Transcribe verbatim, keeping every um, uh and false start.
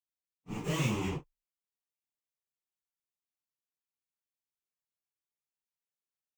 Entende?